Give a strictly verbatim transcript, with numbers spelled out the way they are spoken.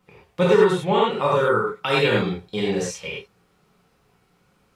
But there was one other item in this cake.